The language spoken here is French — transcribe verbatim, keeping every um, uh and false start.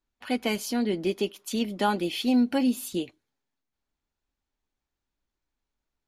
Interprétation de détective dans des films policiers.